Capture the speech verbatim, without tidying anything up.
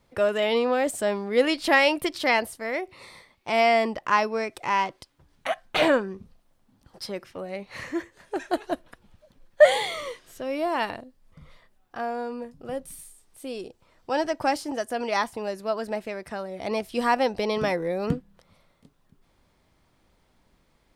go there anymore, so I'm really trying to transfer. And I work at Chick-fil-A. So yeah, um, let's see. One of the questions that somebody asked me was, what was my favorite color? And if you haven't been in my room,